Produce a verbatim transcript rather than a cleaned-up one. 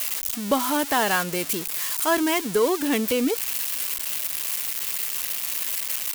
بہت آرام دہ تھی اور میں دو گھنٹے میں